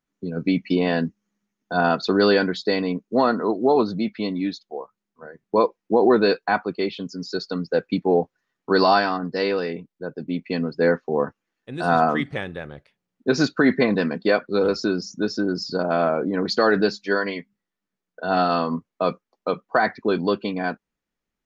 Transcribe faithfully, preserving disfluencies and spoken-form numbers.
you know, V P N. Uh, so really understanding, one, what was V P N used for, right? What what were the applications and systems that people rely on daily that the V P N was there for? And this is um, pre-pandemic. This is pre-pandemic. Yep. So this is this is uh, you know, we started this journey um, of of practically looking at